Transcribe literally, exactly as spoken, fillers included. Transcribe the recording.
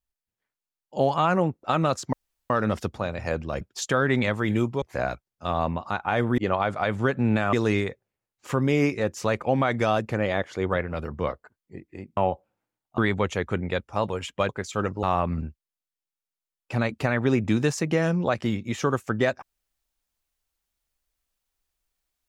Oh, I don't, I'm not smart enough to plan ahead, like starting every new book that, um, I, I read, you know, I've, I've written now really, for me, it's like, oh my God, can I actually write another book? You know, three of which I couldn't get published, but it's sort of, um, can I, can I really do this again? Like you, you sort of forget